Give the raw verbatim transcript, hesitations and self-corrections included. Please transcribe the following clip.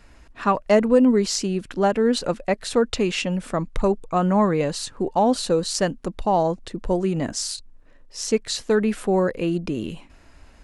How Edwin received letters of exhortation from Pope Honorius, who also sent the pall to Paulinus. six thirty-four A D